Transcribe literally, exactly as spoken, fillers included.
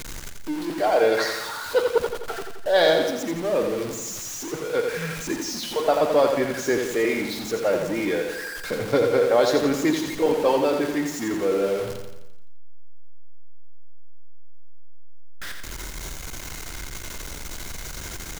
E, cara, é, tipo assim, mano, se te contar pra tua vida o que você fez, o que você fazia, eu acho que é por isso que a gente ficou tão na defensiva, né?